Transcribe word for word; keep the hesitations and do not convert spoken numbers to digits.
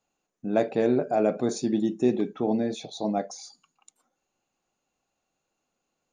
Laquelle a la possibilité de tourner sur son axe.